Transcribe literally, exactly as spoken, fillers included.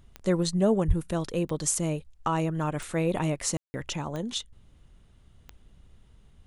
There was no one who felt able to say, "I am not afraid, I accept your challenge."